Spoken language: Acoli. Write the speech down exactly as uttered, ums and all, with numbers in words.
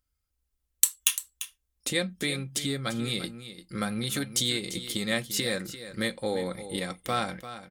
Tyen piny tye ma ng'ic ma ng'icco tye i kine acel me o i apar.